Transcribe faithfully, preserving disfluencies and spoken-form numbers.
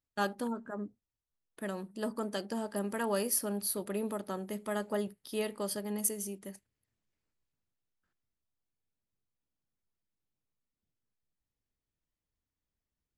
Contactos acá, perdón, los contactos acá en Paraguay son súper importantes para cualquier cosa que necesites.